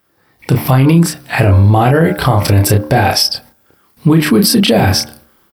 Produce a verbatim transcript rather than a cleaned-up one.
The findings had a moderate confidence at best, which would suggest